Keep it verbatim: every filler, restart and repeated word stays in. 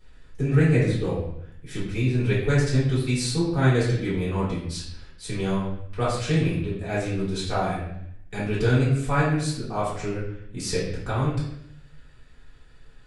Then ring at his door, if you please, and request him to be so kind as to give me an audience. Signor Pastrini did as he would desired, and returning five minutes after, he said, "The Count